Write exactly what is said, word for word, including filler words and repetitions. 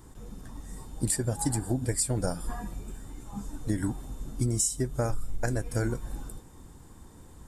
Il fait partie du groupe d'action d'art Les Loups, initié par Anatole